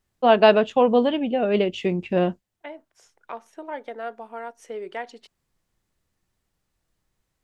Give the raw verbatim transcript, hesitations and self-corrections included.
Galiba çorbaları bile öyle çünkü. Evet, Asyalılar genel baharat seviyor. Gerçi